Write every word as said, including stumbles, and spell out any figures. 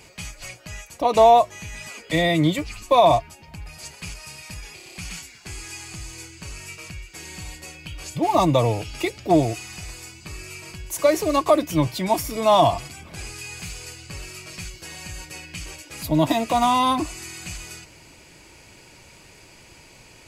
ただ、えー、にじゅっパーセント どうなんだろう。結構使いそうなカルツの気もするな。その辺かな。